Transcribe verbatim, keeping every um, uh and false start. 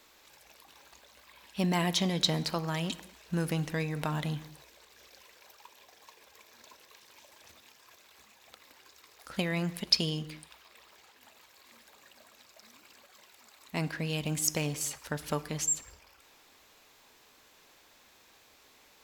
Imagine a gentle light moving through your body. Clearing fatigue and creating space for focus.